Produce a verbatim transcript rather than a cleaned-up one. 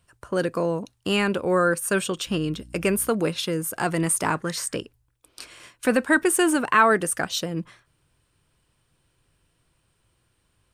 political, and or social change against the wishes of an established state. For the purposes of our discussion,